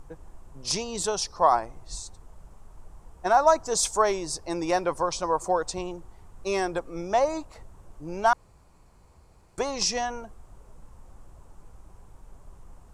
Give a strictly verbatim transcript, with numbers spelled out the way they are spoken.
Jesus Christ. And I like this phrase in the end of verse number fourteen, and make not vision